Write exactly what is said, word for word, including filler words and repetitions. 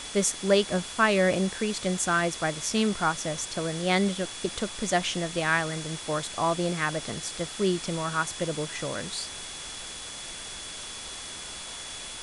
This lake of fire increased in size by the same process till in the end it took possession of the island and forced all the inhabitants to flee to more hospitable shores.